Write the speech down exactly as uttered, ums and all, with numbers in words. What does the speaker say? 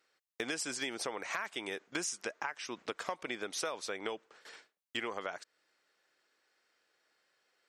And this isn't even someone hacking it. This is the actual, the company themselves saying, nope, you don't have access.